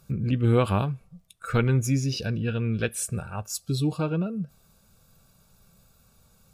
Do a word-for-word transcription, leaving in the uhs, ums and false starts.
Liebe Hörer, können Sie sich an Ihren letzten Arztbesuch erinnern?